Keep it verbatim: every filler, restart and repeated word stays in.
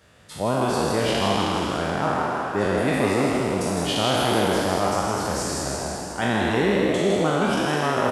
Freunde des Revierschrauben drei a, während wir versuchen, uns an den Stahlfedern des Fahrrads festzuhalten. Einen Helm trug man nicht einmal auf